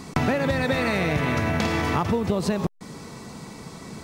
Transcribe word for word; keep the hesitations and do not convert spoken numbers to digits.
Bene, bene, bene. Appunto sempre